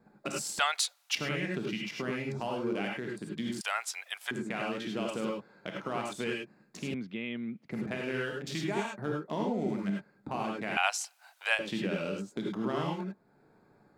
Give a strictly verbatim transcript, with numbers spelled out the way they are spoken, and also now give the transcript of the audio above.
a stunt trainer, so she trains Hollywood actors to do stunts and, and physicality. She's also a CrossFit Teams Game competitor. And she's got her own podcast that she does, The Grown